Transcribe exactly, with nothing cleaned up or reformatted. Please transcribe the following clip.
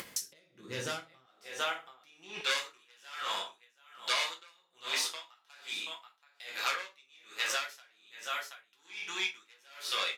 দুহেজাৰ দুহেজাৰ তিনি দহ দুহেজাৰ ন দহ ঊনৈছশ আঠাশী এঘাৰ তিনি দুহেজাৰ চাৰি দুই দুই দুহেজাৰ ছয়